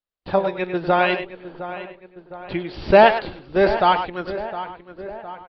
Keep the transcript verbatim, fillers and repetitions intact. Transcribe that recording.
Telling InDesign to set this document